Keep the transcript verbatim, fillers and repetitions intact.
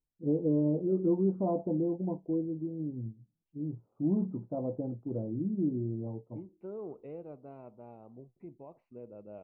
É, é, eu, eu ouvi falar também alguma coisa de um, um surto que estava tendo por aí, Elton. Então, era da, da monkeypox, né? Da, da,